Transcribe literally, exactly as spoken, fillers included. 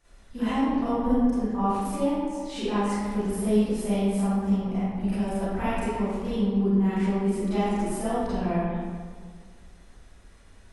You haven't opened an office yet? She asked for the sake of saying something and because a practical thing would naturally suggest itself to her.